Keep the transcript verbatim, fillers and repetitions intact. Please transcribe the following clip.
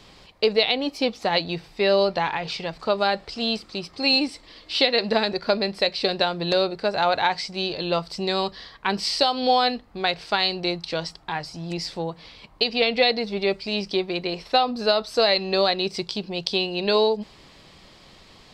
If there are any tips that you feel that I should have covered, please, please, please share them down in the comment section down below, because I would actually love to know, and someone might find it just as useful. If you enjoyed this video, please give it a thumbs up so I know I need to keep making, you know,